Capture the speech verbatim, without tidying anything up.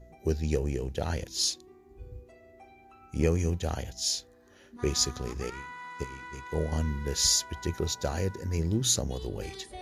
with yo-yo diets. Yo-yo diets. Basically, they, they, they go on this ridiculous diet and they lose some of the weight.